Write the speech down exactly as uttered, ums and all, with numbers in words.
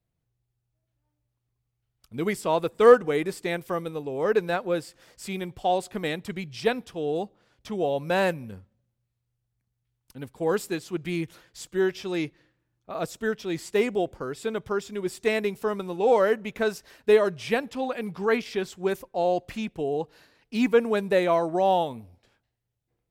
And then we saw the third way to stand firm in the Lord, and that was seen in Paul's command to be gentle to all men. And of course, this would be spiritually a spiritually stable person, a person who is standing firm in the Lord because they are gentle and gracious with all people, even when they are wronged.